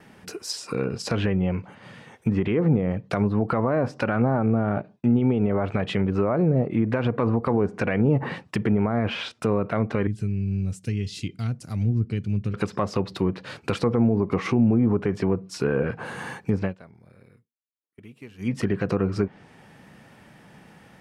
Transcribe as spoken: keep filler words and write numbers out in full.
с сожжением деревни, там звуковая сторона, она не менее важна, чем визуальная, и даже по звуковой стороне ты понимаешь, что там творится настоящий ад, а музыка этому только способствует. Да что там музыка, шумы, вот эти вот, э, не знаю, там, крики жителей, которых...